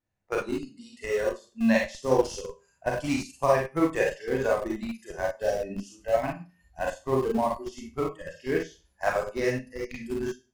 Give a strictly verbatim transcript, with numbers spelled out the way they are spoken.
Police details next also. At least five protesters are believed to have died in Sudan, as pro-democracy protesters have again taken to the